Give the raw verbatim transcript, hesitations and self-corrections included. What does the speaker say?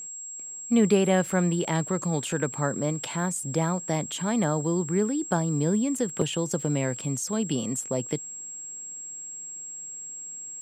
New data from the Agriculture Department casts doubt that China will really buy millions of bushels of American soybeans like the